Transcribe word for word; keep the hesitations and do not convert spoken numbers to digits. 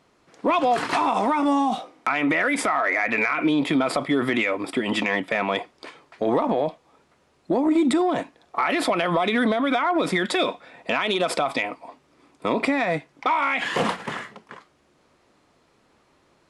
Rubble! Oh, Rubble! I'm very sorry. I did not mean to mess up your video, Mister Engineering Family. Well, Rubble, what were you doing? I just want everybody to remember that I was here too, and I need a stuffed animal. Okay, bye!